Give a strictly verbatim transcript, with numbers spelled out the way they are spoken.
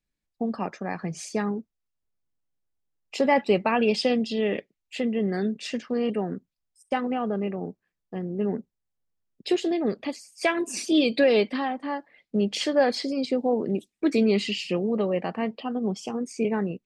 烘烤出来很香，吃在嘴巴里，甚至甚至能吃出那种香料的那种，嗯，那种就是那种它香气，对它它你吃的吃进去后，你不仅仅是食物的味道，它它那种香气让你